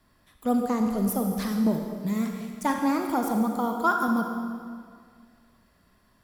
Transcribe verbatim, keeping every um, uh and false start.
กรมการขนส่งทางบกนะจากนั้นขสมกก็เอามา